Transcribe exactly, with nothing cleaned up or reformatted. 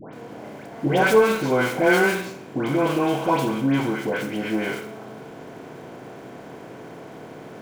What happens to when parents will not know how to deal with their behavior?